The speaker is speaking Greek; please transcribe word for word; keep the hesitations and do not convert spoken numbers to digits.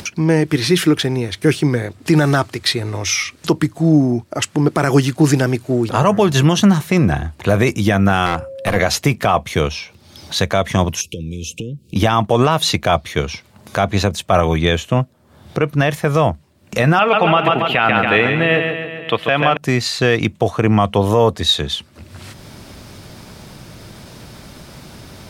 με υπηρεσίες φιλοξενίας και όχι με την ανάπτυξη ενός τοπικού, ας πούμε, παραγωγικού δυναμικού. Άρα ο πολιτισμός είναι Αθήνα. Δηλαδή για να εργαστεί κάποιος σε κάποιον από τους τομείς του, για να απολαύσει κάποιος κάποιες από τις παραγωγές του, πρέπει να έρθει εδώ. Ένα άλλο, άλλο κομμάτι που πιάνεται είναι το, το θέμα της υποχρηματοδότησης.